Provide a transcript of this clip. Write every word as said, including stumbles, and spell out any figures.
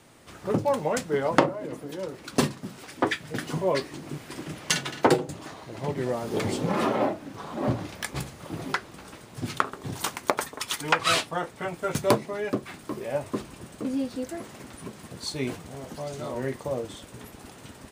This one might be, I'll tell you if it is. It's close. And hold your eye there, so. See what that fresh pinfish does for you? Yeah. Is he a keeper? Let's see. I'll find out. Very close.